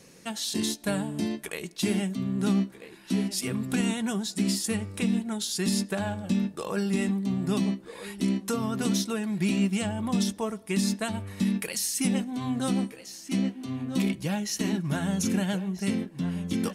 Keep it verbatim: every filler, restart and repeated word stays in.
Se está creyendo, siempre nos dice que nos está doliendo y todos lo envidiamos porque está creciendo, que ya es el más grande y